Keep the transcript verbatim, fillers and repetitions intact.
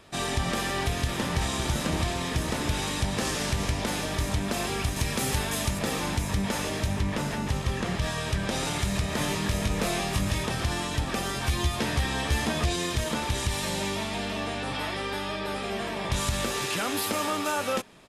Comes from a mother